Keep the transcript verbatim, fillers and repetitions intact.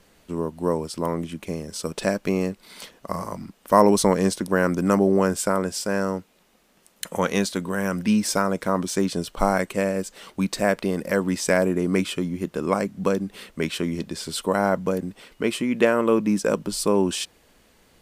will grow as long as you can. So tap in, um, follow us on Instagram, the number one silent sound on Instagram, the Silent Conversations Podcast. We tapped in every Saturday. Make sure you hit the like button. Make sure you hit the subscribe button. Make sure you download these episodes.